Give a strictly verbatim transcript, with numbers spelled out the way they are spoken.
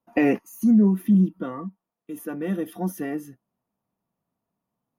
est sino-philippin et sa mère est française.